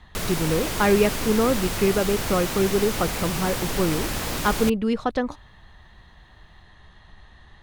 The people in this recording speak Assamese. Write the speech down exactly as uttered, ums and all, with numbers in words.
দিবলৈ আৰু ইয়াক পুনৰ বিক্ৰীৰ বাবে ক্ৰয় কৰিবলৈ সক্ষম হোৱাৰ উপৰিও আপুনি দুই শতাংশ